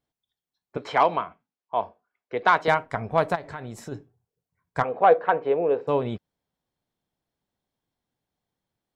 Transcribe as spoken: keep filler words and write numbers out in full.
的条码哦，给大家赶快再看一次，赶快看节目的时候你。